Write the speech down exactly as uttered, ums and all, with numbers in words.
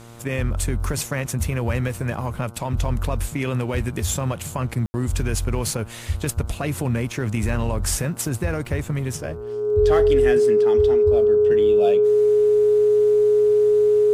them to Chris Frantz and Tina Weymouth and that whole kind of Tom Tom Club feel, and the way that there's so much funk and groove to this, but also just the playful nature of these analog synths. Is that okay for me to say? Talking Heads and Tom Tom Club are pretty like